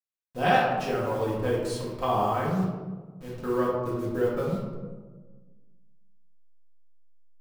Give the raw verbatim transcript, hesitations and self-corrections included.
That generally takes some time, interrupted the Griffin.